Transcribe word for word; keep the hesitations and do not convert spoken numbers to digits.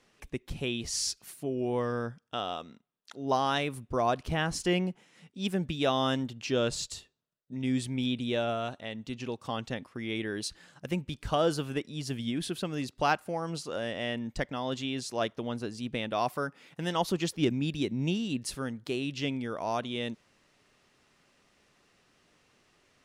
the case for um, live broadcasting, even beyond just news media and digital content creators. I think because of the ease of use of some of these platforms uh, and technologies like the ones that Z-Band offer, and then also just the immediate needs for engaging your audience